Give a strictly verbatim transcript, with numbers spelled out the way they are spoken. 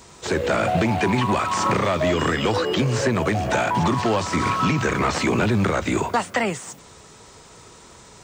Z, veinte mil watts, Radio Reloj quince noventa, Grupo Asir, líder nacional en radio. Las tres.